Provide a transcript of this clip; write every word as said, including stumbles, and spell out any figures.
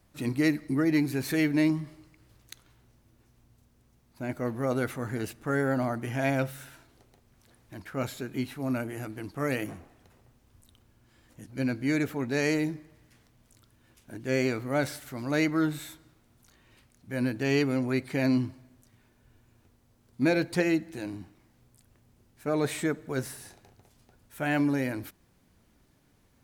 In greetings this evening, thank our brother for his prayer on our behalf, and trust that each one of you have been praying. It's been a beautiful day, a day of rest from labors. It's been a day when we can meditate and fellowship with family and